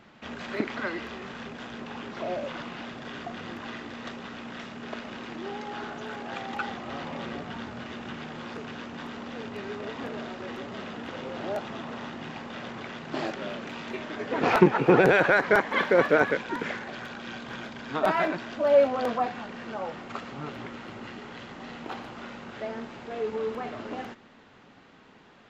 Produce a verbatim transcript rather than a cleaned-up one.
Fans play with wet snow. Fans play with wet snow.